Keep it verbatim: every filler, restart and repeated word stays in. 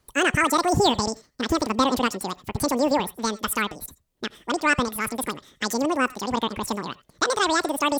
Unapologetically here, baby, and I can't think of a better introduction to it for potential new viewers than The Star Beast. Now, let me drop an exhaustive disclaimer. I genuinely love the Jodie Whittaker and Christian Miller. That meant that I reacted to The Star Beast